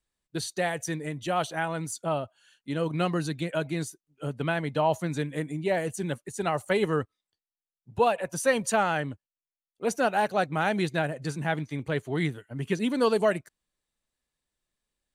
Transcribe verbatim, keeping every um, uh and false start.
the stats and, and Josh Allen's, uh, you know, numbers against, against uh, the Miami Dolphins. And, and, and yeah, it's in the, it's in our favor. But at the same time, let's not act like Miami is not, doesn't have anything to play for either. I mean, because even though they've already